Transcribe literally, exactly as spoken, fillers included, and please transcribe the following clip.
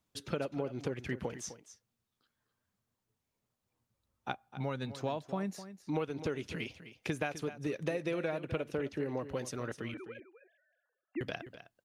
put up more than thirty-three points. Uh, more than twelve points? More than thirty-three. Because that's what the, they, they would have had to put up thirty-three or more points in order for you to win. You're bad. You're bad.